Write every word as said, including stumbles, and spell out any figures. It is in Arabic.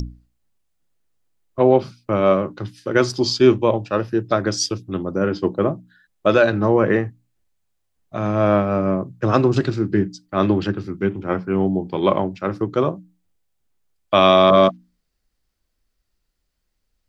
هو في كان في اجازه الصيف بقى ومش عارف ايه بتاع اجازه الصيف من المدارس وكده. بدا ان هو ايه، آه كان عنده مشاكل في البيت، كان عنده مشاكل في البيت ومش عارف ايه، وامه مطلقه ومش عارف ايه وكده. ف